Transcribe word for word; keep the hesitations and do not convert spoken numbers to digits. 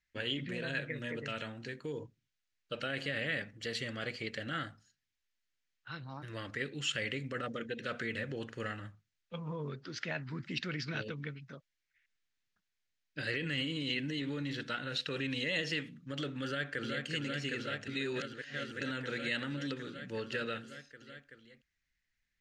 भाई कि मेरा पेड़ों में मैं गिरते थे। बता रहा हूँ देखो, पता है क्या है, जैसे हमारे खेत है ना, हाँ हाँ। वहां पे उस साइड एक बड़ा बरगद का पेड़ है, बहुत पुराना। ओह, तो उसके बाद भूत की स्टोरी सुनाते तो होंगे फिर तो। अरे नहीं नहीं, वो नहीं सुना, स्टोरी नहीं है ऐसे, मतलब मजाक कर लिया मजाक कर किसी ने मजाक किसी कर के मजाक साथ कर भी, और लिया, इतना डर गया ना, मतलब बहुत ज्यादा।